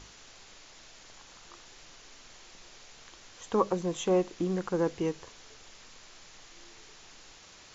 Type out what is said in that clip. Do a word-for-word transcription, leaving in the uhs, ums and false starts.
что означает имя карапет